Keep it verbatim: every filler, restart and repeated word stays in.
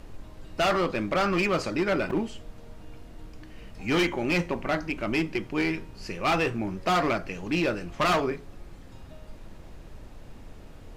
tarde o temprano iba a salir a la luz. Y hoy con esto prácticamente pues se va a desmontar la teoría del fraude.